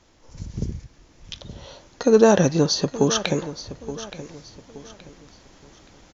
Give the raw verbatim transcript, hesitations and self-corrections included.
когда родился пушкин